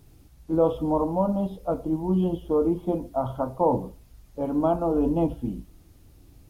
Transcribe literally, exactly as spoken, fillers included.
Los mormones atribuyen su origen a Jacob, hermano de Nefi.